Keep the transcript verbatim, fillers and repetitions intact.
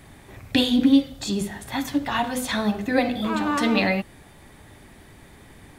Baby Jesus. That's what God was telling through an angel to Mary.